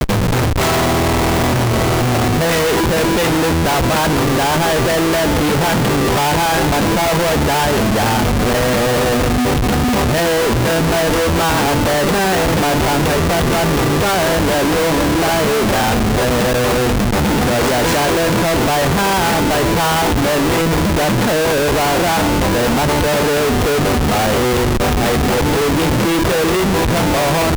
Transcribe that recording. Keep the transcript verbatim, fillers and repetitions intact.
ให้เธอเป็นลูกตาบันได้เป็นเล่นที่หันพาหันมันเข้าหัวใจอย่างเร็วให้เธอไม่รู้มาแต่ไหนมาทำให้ฉันวันได้และลุ่มไหลอย่างเร็วก็อยากจะเดินเข้าไปหาไปทางเดินลิ้นกับเธอว่ารักแต่มันก็เร็วเกินไปให้เธอผู้หญิงที่เธอลิ้นทั้งอ่อน